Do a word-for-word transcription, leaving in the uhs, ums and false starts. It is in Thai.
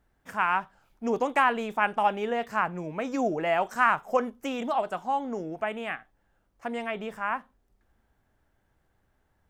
ค่ะหนูต้องการรีฟันตอนนี้เลยค่ะหนูไม่อยู่แล้วค่ะคนจีนเพิ่งออกจากห้องหนูไปเนี่ยทำยังไงดีคะ